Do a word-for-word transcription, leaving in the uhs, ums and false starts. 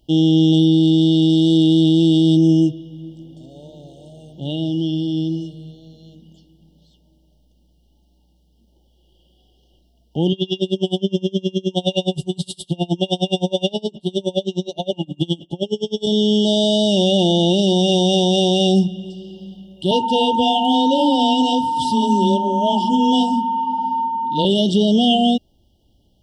آمين. قل ما في السماوات والأرض قل الله كتب على نفسه الرحمة ليجمع